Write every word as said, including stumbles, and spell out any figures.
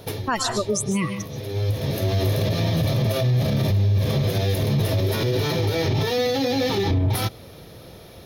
Hush, what was that?